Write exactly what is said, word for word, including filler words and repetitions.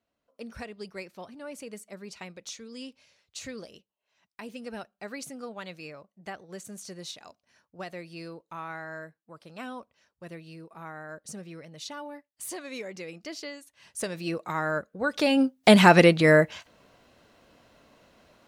incredibly grateful. I know I say this every time, but truly, truly, I think about every single one of you that listens to the show, whether you are working out, whether you are, some of you are in the shower, some of you are doing dishes, some of you are working and have it in your